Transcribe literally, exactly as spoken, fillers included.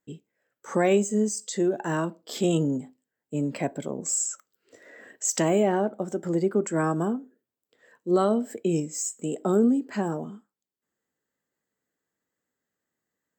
Praises to our King, in capitals. Stay out of the political drama. Love is the only power